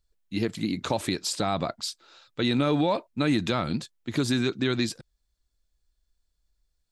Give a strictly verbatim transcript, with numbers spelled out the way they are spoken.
you have to get your coffee at Starbucks. But you know what? No, you don't, because there are these